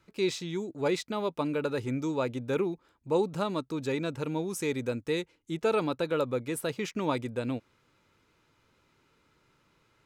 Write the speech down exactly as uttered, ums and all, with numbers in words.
ಪುಲಕೇಶಿಯು ವೈಷ್ಣವ ಪಂಗಡದ ಹಿಂದೂವಾಗಿದ್ದರೂ, ಬೌದ್ಧ ಮತ್ತು ಜೈನಧರ್ಮವೂ ಸೇರಿದಂತೆ ಇತರ ಮತಗಳ ಬಗ್ಗೆ ಸಹಿಷ್ಣುವಾಗಿದ್ದನು.